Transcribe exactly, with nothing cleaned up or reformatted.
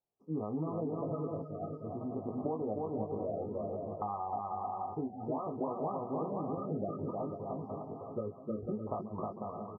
you know, you know, they have to get the forty of them, uh, to one, one, one, one, one, one, one, one, one, one, one, one, one, one, one, one, one, one, one,